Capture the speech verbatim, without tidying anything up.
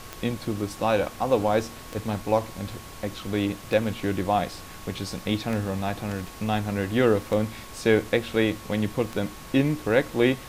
into the slider. Otherwise, it might block and actually damage your device, which is an eight hundred or nine hundred euro phone. So actually, when you put them in correctly,